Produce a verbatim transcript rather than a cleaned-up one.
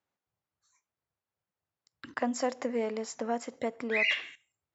концерт велес двадцать пять лет